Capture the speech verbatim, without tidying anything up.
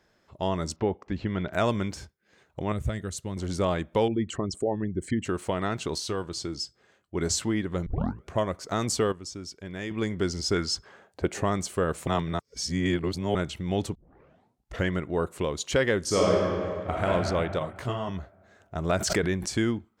on his book, The Human Element. I want to thank our sponsor, Zai, boldly transforming the future of financial services with a suite of products and services, enabling businesses to transfer finance, knowledge, multiple payment workflows. Check out Zai at hello zai dot com, and let's get into